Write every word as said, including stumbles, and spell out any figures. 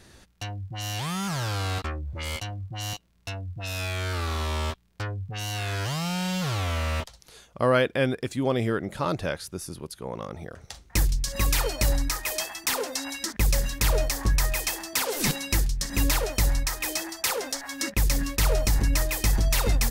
All right, and if you want to hear it in context, this is what's going on here.